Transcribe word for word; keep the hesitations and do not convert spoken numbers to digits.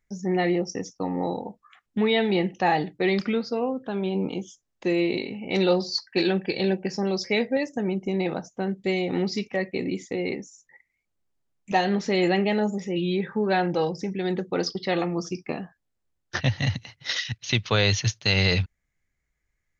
escenarios es como muy ambiental, pero incluso también este, en los que, lo que, en lo que son los jefes, también tiene bastante música que dices, dan, no sé, dan ganas de seguir jugando simplemente por escuchar la música. Sí, pues, este,